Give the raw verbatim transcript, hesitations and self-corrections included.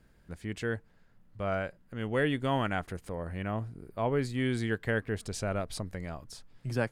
the future. But I mean, where are you going after Thor? You know, always use your characters to set up something else. Exactly.